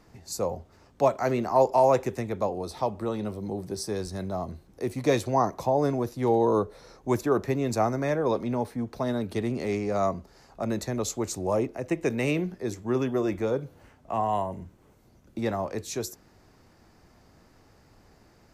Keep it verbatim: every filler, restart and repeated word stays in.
So, but I mean, all, all I could think about was how brilliant of a move this is. And um, if you guys want, call in with your with your opinions on the matter. Let me know if you plan on getting a um, a Nintendo Switch Lite. I think the name is really, really good. Um, you know, it's just